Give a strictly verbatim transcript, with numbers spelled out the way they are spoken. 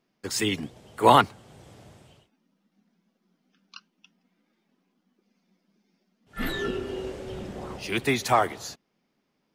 Succeeding. Go on. Shoot these targets.